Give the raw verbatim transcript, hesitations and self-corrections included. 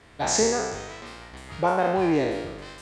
La cena va a andar muy bien.